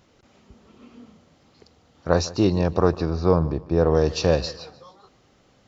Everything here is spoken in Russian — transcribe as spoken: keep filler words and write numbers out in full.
растения против зомби первая часть